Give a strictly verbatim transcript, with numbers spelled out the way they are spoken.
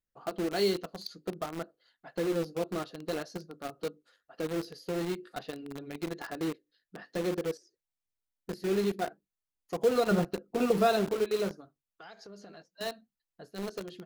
خاطره لأي تخصص الطب عامة، محتاج أدرس بطنة عشان ده الأساس بتاع الطب، محتاج أدرس هيستولوجي عشان لما يجيلي تحاليل، محتاج أدرس فسيولوجي ف... فكله أنا بهت... كله فعلا كله ليه لازمة، بعكس مثلا أسنان. أسنان مثلا مش